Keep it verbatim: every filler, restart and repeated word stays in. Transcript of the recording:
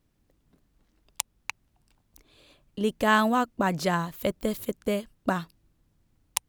Lika an wakpa ja fete-fete kpa.